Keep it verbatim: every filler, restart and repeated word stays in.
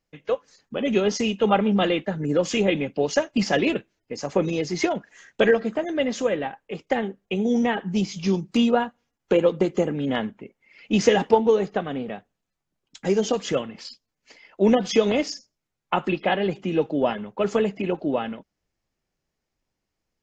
Bueno, yo decidí tomar mis maletas, mis dos hijas y mi esposa y salir. Esa fue mi decisión. Pero los que están en Venezuela están en una disyuntiva, pero determinante. Y se las pongo de esta manera. Hay dos opciones. Una opción es aplicar el estilo cubano. ¿Cuál fue el estilo cubano?